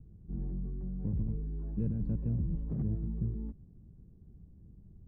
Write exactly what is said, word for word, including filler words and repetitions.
Photo लेना चाहते हो उसको ले सकते हो।